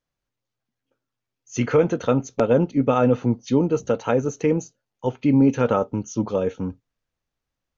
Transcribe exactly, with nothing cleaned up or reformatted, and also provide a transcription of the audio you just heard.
Sie könnte transparent über eine Funktion des Dateisystems auf die Metadaten zugreifen.